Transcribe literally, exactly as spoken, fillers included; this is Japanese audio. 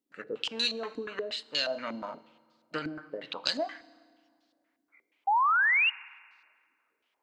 けど急に送り出してあの怒鳴ったりとかね。